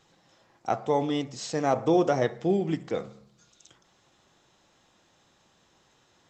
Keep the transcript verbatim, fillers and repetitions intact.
atualmente senador da República,